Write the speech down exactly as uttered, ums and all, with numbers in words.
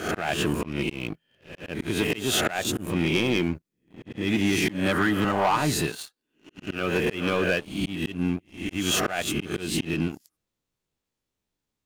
scratch them from the game. Because if they just scratch them from the game, maybe the issue never even arises. You know, that they know that he didn't, he was scratched because he didn't